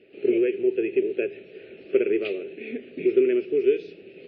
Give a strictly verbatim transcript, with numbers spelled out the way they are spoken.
Però hi veig molta dificultat per arribar a l'hora. Us demanem excuses